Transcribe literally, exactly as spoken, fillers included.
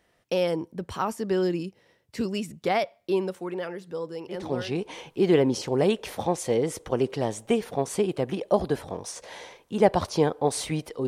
and the possibility to at least get in the forty-niners building and learn. Et de la mission laïque française pour les classes des Français établis hors de France. Il appartient ensuite au